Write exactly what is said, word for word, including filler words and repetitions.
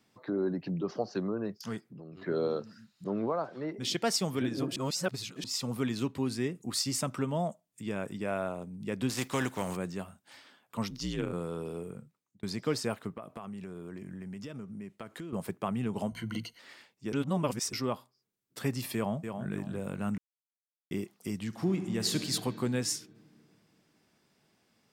que l'équipe de France est menée. Oui. Donc, euh, donc voilà. Mais, mais je sais pas si on veut les si on veut les opposer ou si simplement il y a il y a il y a deux écoles, quoi, on va dire. Quand je dis euh, deux écoles, c'est-à-dire que parmi le, les, les médias, mais pas que, en fait, parmi le grand public, il y a de nombreux joueurs très différents l'un de et et du coup il y a ceux qui se reconnaissent